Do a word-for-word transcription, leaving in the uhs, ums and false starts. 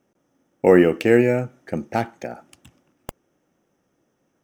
Oriocarya compacta.